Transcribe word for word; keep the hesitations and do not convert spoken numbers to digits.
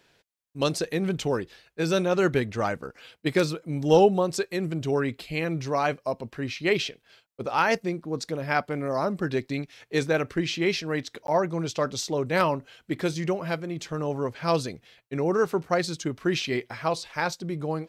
Months of inventory is another big driver, because low months of inventory can drive up appreciation. But I think what's going to happen, or I'm predicting, is that appreciation rates are going to start to slow down because you don't have any turnover of housing. In order for prices to appreciate, a house has to be going